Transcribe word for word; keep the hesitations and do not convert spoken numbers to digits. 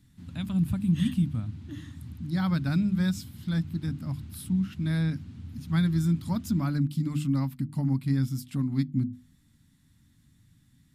Einfach ein fucking Beekeeper. Ja, aber dann wäre es vielleicht wieder auch zu schnell. Ich meine, wir sind trotzdem alle im Kino schon darauf gekommen, okay, es ist John Wick mit